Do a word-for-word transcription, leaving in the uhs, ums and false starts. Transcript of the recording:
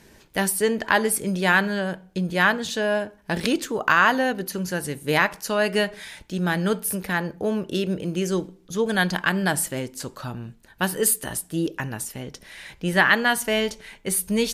Das sind alles Indianer, indianische Rituale bzw. Werkzeuge, die man nutzen kann, um eben in diese sogenannte Anderswelt zu kommen. Was ist das, die Anderswelt? Diese Anderswelt ist nicht